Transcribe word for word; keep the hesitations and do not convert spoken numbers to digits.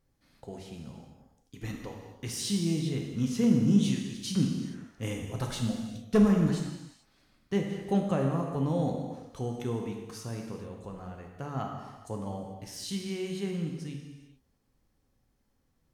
コーヒーのイベント エスシーエージェーにせんにじゅういち に、えー、私も行ってまいりました。で、今回はこの東京ビッグサイトで行われたこの エスシーエージェー について